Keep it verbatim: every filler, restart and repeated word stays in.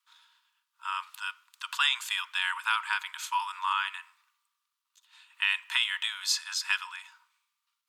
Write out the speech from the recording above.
um, the the playing field there without having to fall in line and and pay your dues as heavily.